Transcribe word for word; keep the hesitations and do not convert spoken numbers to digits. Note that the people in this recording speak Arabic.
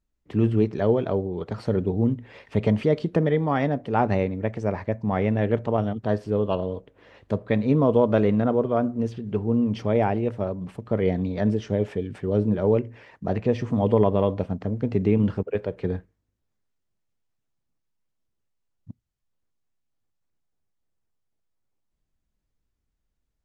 تلوز ويت الاول او تخسر دهون. فكان في اكيد تمارين معينه بتلعبها، يعني مركز على حاجات معينه، غير طبعا لو انت عايز تزود عضلات. طب كان ايه الموضوع ده؟ لان انا برضو عندي نسبه دهون شويه عاليه، فبفكر يعني انزل شويه في ال- في الوزن الاول، بعد كده اشوف موضوع العضلات ده. فانت ممكن تديني من خبرتك كده.